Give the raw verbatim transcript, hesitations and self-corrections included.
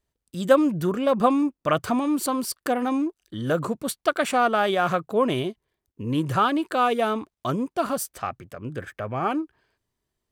इदं दुर्लभं प्रथमं संस्करणं लघुपुस्तकशालायाः कोणे निधानिकायाम् अन्तः स्थापितं दृष्टवान्।